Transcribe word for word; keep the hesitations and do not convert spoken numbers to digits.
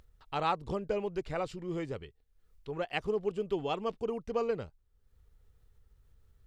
আর আধ ঘন্টার মধ্যে খেলা শুরু হয়ে যাবে। তোমরা এখনও পর্যন্ত ওয়ার্ম আপ করে উঠতে পারলে না?